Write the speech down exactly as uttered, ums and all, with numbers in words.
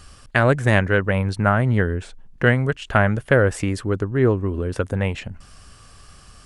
Alexandra reigned nine years, during which time the Pharisees were the real rulers of the nation.